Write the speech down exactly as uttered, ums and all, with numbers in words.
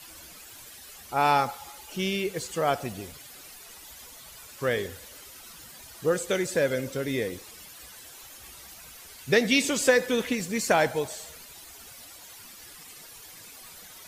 A key strategy, prayer. Verse thirty-seven, thirty-eight. Then Jesus said to his disciples,